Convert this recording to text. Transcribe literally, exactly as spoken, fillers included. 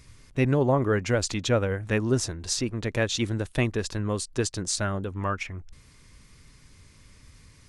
They no longer addressed each other, they listened, seeking to catch even the faintest and most distant sound of marching.